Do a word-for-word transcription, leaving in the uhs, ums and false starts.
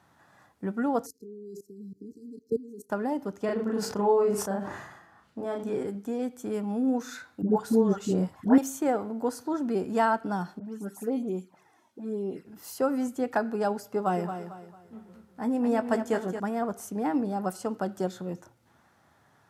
Люблю вот строиться. Заставляет, вот я люблю строиться. У меня де- дети, муж, госслужащие. Они все в госслужбе, я одна, бизнес-леди. И все везде как бы я успеваю. Они меня поддерживают. Моя вот семья меня во всем поддерживает.